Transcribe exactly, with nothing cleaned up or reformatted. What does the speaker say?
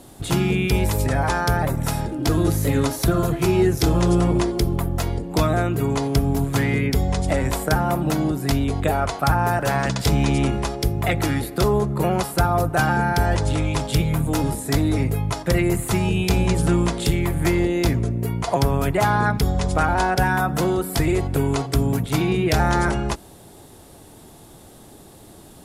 notícias do seu sorriso quando vê essa música para ti. É que eu estou com saudade de você, preciso te ver, olhar para você todo dia.